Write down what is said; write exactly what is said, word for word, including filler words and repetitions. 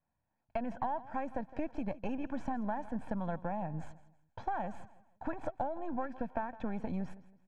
and is all priced at fifty to eighty percent less than similar brands. Plus, Quince only works with factories that use